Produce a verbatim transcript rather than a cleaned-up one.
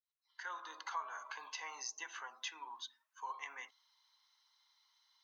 Coded color contains different tools for image.